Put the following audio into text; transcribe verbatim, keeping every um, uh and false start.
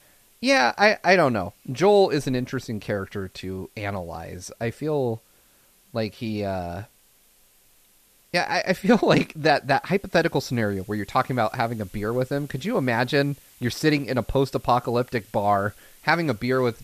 Yeah, I, I don't know. Joel is an interesting character to analyze. I feel like he... Uh... Yeah, I, I feel like that, that hypothetical scenario where you're talking about having a beer with him, could you imagine you're sitting in a post-apocalyptic bar, having a beer with